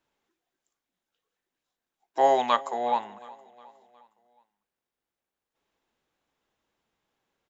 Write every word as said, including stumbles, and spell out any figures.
пол наклонный